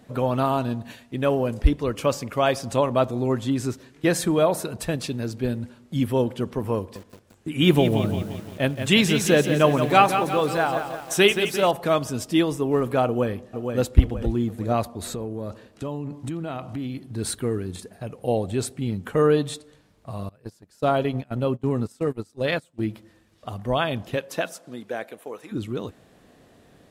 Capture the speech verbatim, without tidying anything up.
going on. And, you know, when people are trusting Christ and talking about the Lord Jesus, guess who else's attention has been evoked or provoked? The evil, evil one. one. And, and Jesus, Jesus said, you know, when the gospel goes out, Satan himself comes and steals the word of God away, lest people believe the gospel. So uh, don't, do not be discouraged at all. Just be encouraged. Uh, it's exciting. I know during the service last week, uh, Brian kept texting me back and forth. He was really